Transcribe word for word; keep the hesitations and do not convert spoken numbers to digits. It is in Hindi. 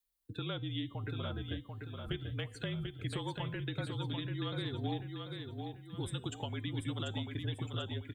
चल रहा है, फिर यही कंटेंट बना देते हैं, फिर नेक्स्ट टाइम किसी को कंटेंट देखा, किसी को मिलियन व्यू आ गए, वो उसने कुछ कॉमेडी वीडियो बना दी, किसी ने कुछ बना दिया,